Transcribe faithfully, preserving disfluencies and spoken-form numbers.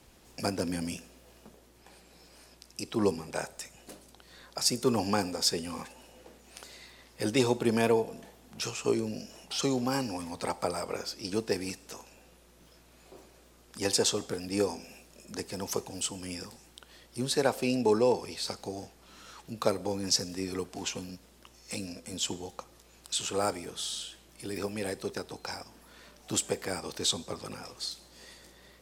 mándame a mí. Y tú lo mandaste. Así tú nos mandas, Señor. Él dijo primero, yo soy un, soy humano, en otras palabras, y yo te he visto. Y él se sorprendió de que no fue consumido. Y un serafín voló y sacó un carbón encendido y lo puso en, en, en su boca, en sus labios. Y le dijo, mira, esto te ha tocado. Tus pecados te son perdonados.